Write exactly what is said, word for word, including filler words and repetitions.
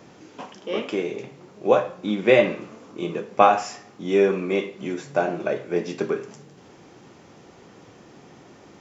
okay what event in the past year made you stun like vegetable